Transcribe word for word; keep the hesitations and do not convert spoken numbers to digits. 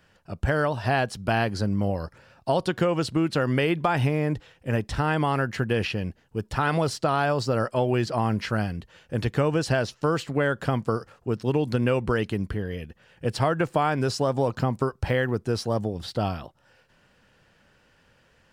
Apparel, hats, bags, and more. Altacovis boots are made by hand in a time-honored tradition with timeless styles that are always on trend. And Tecovas has first-wear comfort with little to no break-in period. It's hard to find this level of comfort paired with this level of style.